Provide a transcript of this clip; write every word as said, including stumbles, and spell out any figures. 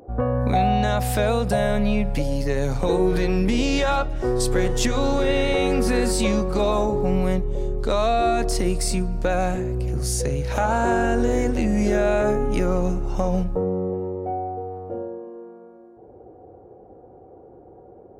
When I fell down, you'd be there holding me up. Spread your wings as you go. When God takes you back, He'll say hallelujah, you're home.